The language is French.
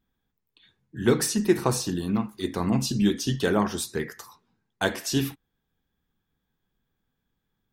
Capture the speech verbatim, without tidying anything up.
L'oxytétracycline est un antibiotique à large spectre, actif